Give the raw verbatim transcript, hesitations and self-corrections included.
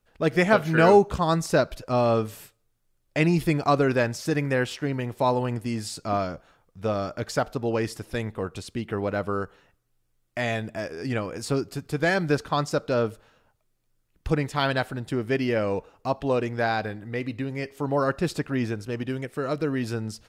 Like they have no concept of anything other than sitting there streaming, following these uh, the acceptable ways to think or to speak or whatever. And, uh, you know, so to, to them, this concept of putting time and effort into a video, uploading that, and maybe doing it for more artistic reasons, maybe doing it for other reasons,